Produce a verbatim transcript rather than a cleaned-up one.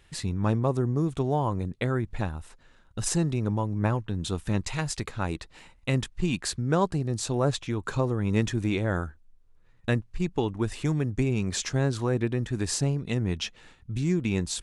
My mother moved along an airy path, ascending among mountains of fantastic height and peaks melting in celestial coloring into the air, and peopled with human beings translated into the same image, beauty and